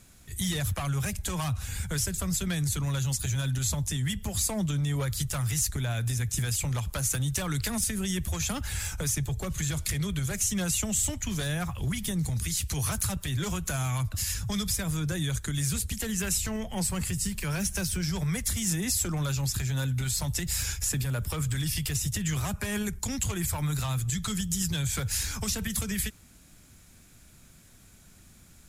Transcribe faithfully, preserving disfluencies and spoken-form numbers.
hier par le rectorat. Cette fin de semaine, selon l'Agence régionale de santé, huit pour cent de néo-aquitains risquent la désactivation de leur passe sanitaire le quinze février prochain. C'est pourquoi plusieurs créneaux de vaccination sont ouverts, week-end compris, pour rattraper le retard. On observe d'ailleurs que les hospitalisations en soins critiques restent à ce jour maîtrisées, selon l'Agence régionale de santé. C'est bien la preuve de l'efficacité du rappel contre les formes graves du covid dix-neuf. Au chapitre des faits,